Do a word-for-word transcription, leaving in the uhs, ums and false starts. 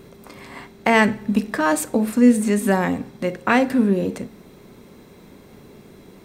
And because of this design that I created,